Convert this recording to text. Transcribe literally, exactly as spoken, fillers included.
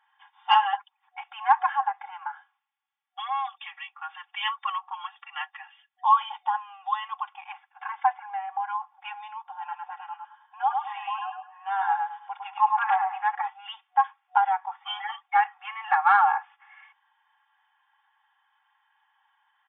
Ah, espinacas a la crema. Mmm, qué rico. Hace tiempo no como espinacas. Hoy es tan bueno porque es re fácil. Me demoro diez minutos en hacer el horno. No me demoro nada. Porque compro las espinacas listas para cocinar. Ya vienen lavadas.